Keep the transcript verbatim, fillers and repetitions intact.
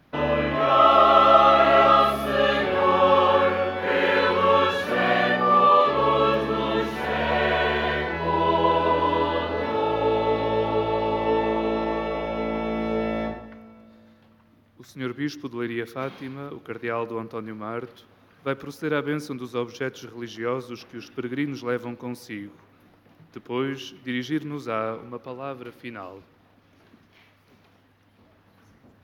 O senhor Bispo de Leiria Fátima, o Cardeal Dom António Marto, vai proceder à bênção dos objetos religiosos que os peregrinos levam consigo. Depois, dirigir-nos-á uma palavra final.